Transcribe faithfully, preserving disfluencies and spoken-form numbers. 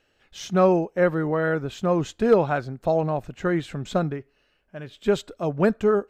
snow everywhere. The snow still hasn't fallen off the trees from Sunday, and it's just a winter